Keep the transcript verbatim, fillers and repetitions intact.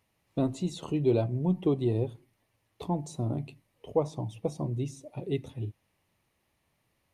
vingt-six rue de la Moutaudière, trente-cinq, trois cent soixante-dix à Étrelles